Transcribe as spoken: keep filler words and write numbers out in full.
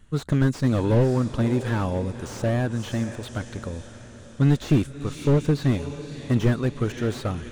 was commencing a low and plaintive howl at the sad and shameful spectacle, when the chief put forth his hand and gently pushed her aside.